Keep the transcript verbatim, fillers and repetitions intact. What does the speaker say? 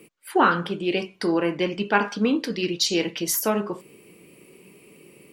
Fu anche direttore del Dipartimento di Ricerche Storico-Filosofiche